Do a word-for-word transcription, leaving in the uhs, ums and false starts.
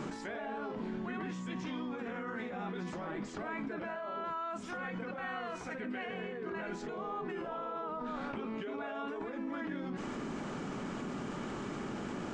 spell. We wish that you would hurry up and strike, strike the bell, strike the bell, second mate, let us go below. Look your well to windward you.